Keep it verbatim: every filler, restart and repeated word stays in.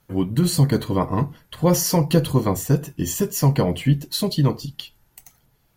numéros deux cent quatre-vingt-un, trois cent quatre-vingt-sept et sept cent quarante-huit sont identiques.